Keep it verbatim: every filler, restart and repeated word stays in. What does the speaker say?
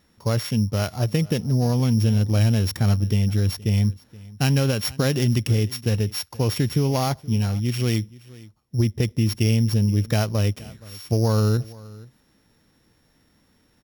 question, but I think that New Orleans and Atlanta is kind of a dangerous game. I know that spread indicates that it's closer to a lock. You know, usually we pick these games and we've got like four